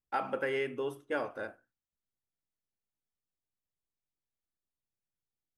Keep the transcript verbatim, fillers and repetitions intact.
आप बताइए दोस्त क्या होता है?